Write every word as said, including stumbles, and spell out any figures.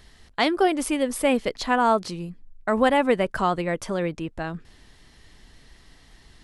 I am going to see them safe at Chalalji, or whatever they call the artillery depot.